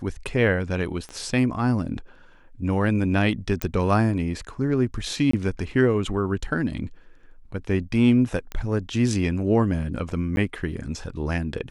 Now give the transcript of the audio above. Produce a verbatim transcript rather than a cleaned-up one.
with care that it was the same island, nor in the night did the Doliones clearly perceive that the heroes were returning, but they deemed that Pelagesian warmen of the Macrians had landed.